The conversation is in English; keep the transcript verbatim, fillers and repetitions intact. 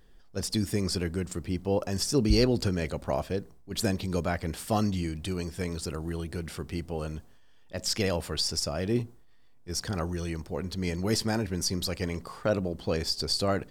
let's do things that are good for people and still be able to make a profit, which then can go back and fund you doing things that are really good for people and at scale for society, is kind of really important to me. And waste management seems like an incredible place to start.